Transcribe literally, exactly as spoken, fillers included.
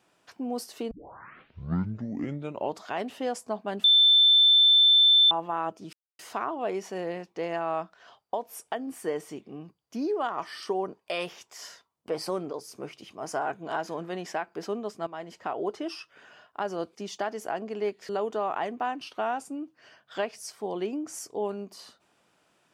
musst, wenn du in den Ort reinfährst, nach meinem da war die Fahrweise der Ortsansässigen, die war schon echt besonders, möchte ich mal sagen. Also, und wenn ich sage besonders, dann meine ich chaotisch. Also die Stadt ist angelegt, lauter Einbahnstraßen, rechts vor links und